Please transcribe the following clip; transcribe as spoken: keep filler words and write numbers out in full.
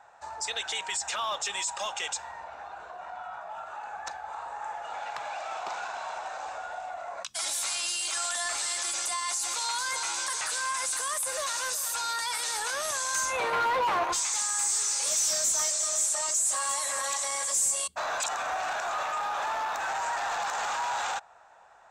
He's going to keep his cards in his pocket.